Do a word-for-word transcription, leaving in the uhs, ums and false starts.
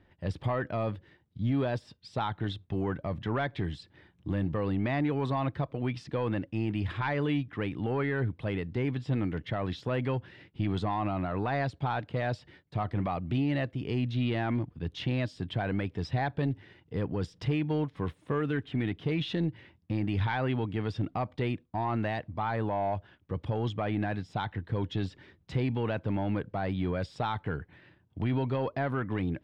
as part of U S Soccer's board of directors. Lynn Burley-Manuel was on a couple weeks ago, and then Andy Hiley, great lawyer who played at Davidson under Charlie Slagle. He was on on our last podcast talking about being at the A G M with a chance to try to make this happen. It was tabled for further communication. Andy Hiley will give us an update on that bylaw proposed by United Soccer Coaches, tabled at the moment by U S Soccer. We will go evergreen